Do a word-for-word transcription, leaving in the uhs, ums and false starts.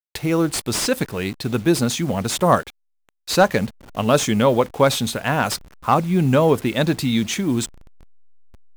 tailored specifically to the business you want to start. Second, unless you know what questions to ask, how do you know if the entity you choose